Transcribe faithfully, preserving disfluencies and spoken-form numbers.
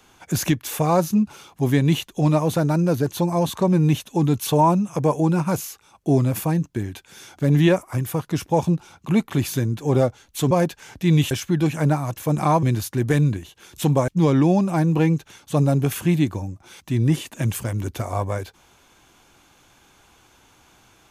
Es gibt Phasen, wo wir nicht ohne Auseinandersetzung auskommen, nicht ohne Zorn, aber ohne Hass, ohne Feindbild. Wenn wir, einfach gesprochen, glücklich sind oder zum Beispiel die nicht Beispiel durch eine Art von Arbeit ist lebendig, zum Beispiel nur Lohn einbringt, sondern Befriedigung, die nicht entfremdete Arbeit.